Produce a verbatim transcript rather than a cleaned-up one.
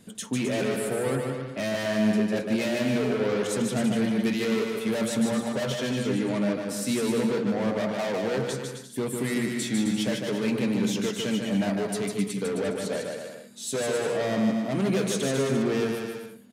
tweet at it for, and at the end or sometime during the video, if you have some more questions or you want to see a little bit more about how it works, feel free to check the link in the description and that will take you to their website. So um, I'm going to get started with